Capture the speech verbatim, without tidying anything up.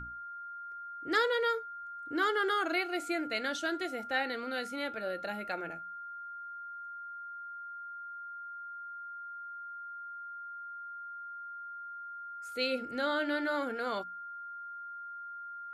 No, no, no. No, no, no, re reciente. No, yo antes estaba en el mundo del cine, pero detrás de cámara. Sí, no, no, no, no.